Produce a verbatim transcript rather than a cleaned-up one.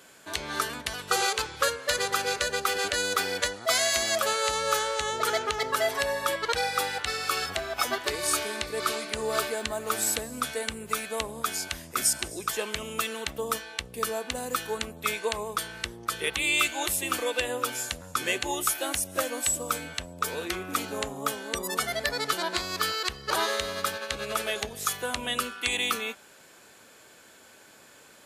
Antes que entre tú y yo haya malos entendidos, escúchame un minuto, quiero hablar contigo. Te digo sin rodeos, me gustas pero soy prohibido. No me gusta mentir y ni